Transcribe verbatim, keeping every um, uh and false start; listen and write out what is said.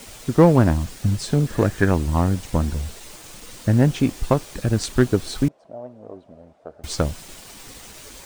The girl went out and soon collected a large bundle, and then she plucked at a sprig of sweet-smelling rosemary for herself.